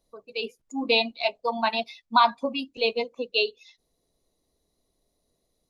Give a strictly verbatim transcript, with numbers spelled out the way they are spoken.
প্রতিটা স্টুডেন্ট একদম মানে মাধ্যমিক লেভেল থেকেই